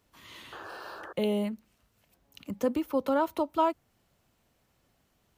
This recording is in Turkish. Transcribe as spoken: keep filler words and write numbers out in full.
Ee, tabii fotoğraf toplar